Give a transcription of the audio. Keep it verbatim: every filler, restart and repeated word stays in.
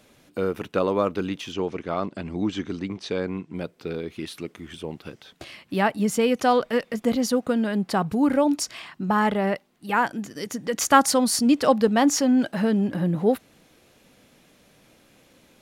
uh, vertellen waar de liedjes over gaan en hoe ze gelinkt zijn met uh, geestelijke gezondheid. Ja, je zei het al, uh, er is ook een, een taboe rond, maar uh, ja, het, het staat soms niet op de mensen hun, hun hoofd.